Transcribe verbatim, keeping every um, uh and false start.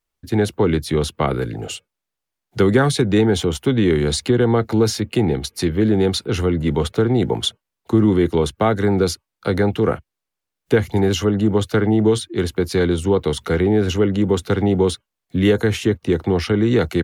Jungtinės policijos padalinius. Daugiausia dėmesio studijoje skiriama klasikinėms civilinėms žvalgybos tarnyboms, kurių veiklos pagrindas agentūra. Techninės žvalgybos tarnybos ir specializuotos karinės žvalgybos tarnybos lieka šiek tiek nuošalyje kaip